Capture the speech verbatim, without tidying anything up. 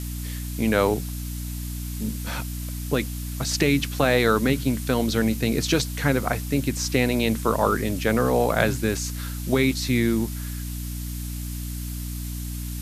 you know, like a stage play or making films or anything. It's just kind of, I think it's standing in for art in general as this way to